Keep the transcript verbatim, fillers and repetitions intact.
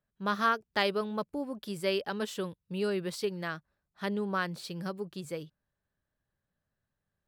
ꯃꯍꯥꯛ ꯇꯥꯏꯕꯪ ꯃꯄꯨꯕꯨ ꯀꯤꯖꯩ ꯑꯃꯁꯨꯡ ꯃꯤꯑꯣꯏꯕꯁꯤꯡꯅ ꯍꯅꯨꯃꯥꯟ ꯁꯤꯡꯍꯕꯨ ꯀꯤꯖꯩ꯫